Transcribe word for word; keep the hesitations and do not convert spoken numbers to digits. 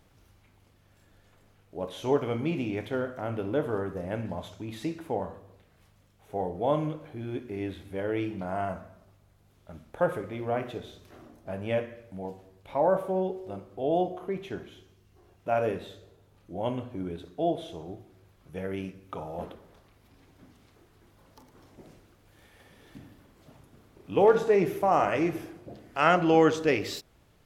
What sort of a mediator and deliverer then must we seek for? For one who is very man and perfectly righteous, and yet more powerful than all creatures, that is, one who is also very God. Lord's Day five and Lord's Day